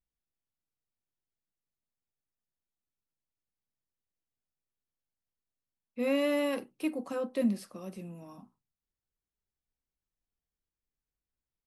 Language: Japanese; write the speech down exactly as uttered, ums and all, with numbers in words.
へえ、結構通ってんですか、ジムは？